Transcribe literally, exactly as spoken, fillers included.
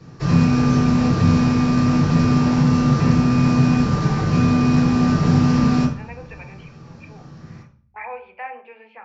那那个嘴巴就挺无助，然后一旦就是想